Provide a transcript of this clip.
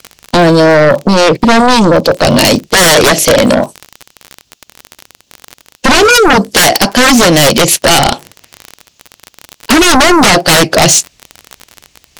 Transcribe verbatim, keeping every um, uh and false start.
あの、ね、フラミンゴとかがいた野生の。フラミンゴって赤いじゃないですか。あれなんで赤いか